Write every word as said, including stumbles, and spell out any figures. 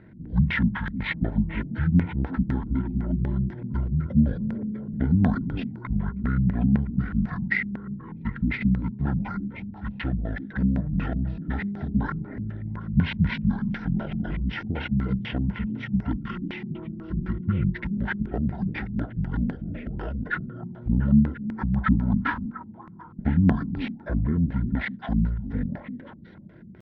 Researchers